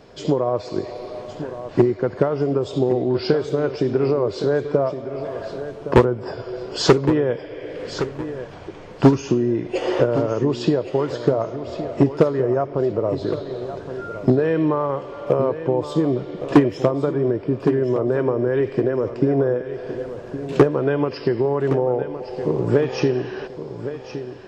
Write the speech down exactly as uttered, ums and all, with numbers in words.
smo rasli. I kad kažem da smo u šest najjačih država sveta, pored Srbije, tu su i e, Rusija, Poljska, Italija, Japan i Brazil. Nema e, po svim tim standardima i kriterijima, nema Amerike, nema Kine, nema Nemačke, govorimo o većim